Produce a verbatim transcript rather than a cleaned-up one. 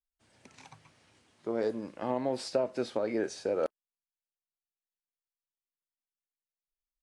Go ahead and I'm gonna stop this while I get it set up.